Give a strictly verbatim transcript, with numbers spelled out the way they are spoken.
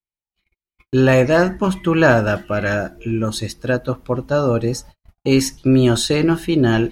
La edad postulada para los estratos portadores es Mioceno final